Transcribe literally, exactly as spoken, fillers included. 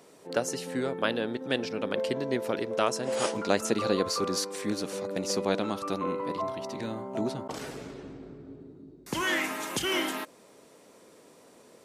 dass ich für meine Mitmenschen oder mein Kind in dem Fall eben da sein kann. Und gleichzeitig hatte ich aber so das Gefühl, so fuck, wenn ich so weitermache, dann werde ich ein richtiger Loser.